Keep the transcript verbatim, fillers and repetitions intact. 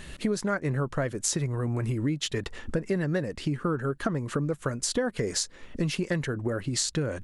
He was not in her private sitting room when he reached it, but in a minute he heard her coming from the front staircase, and she entered where he stood.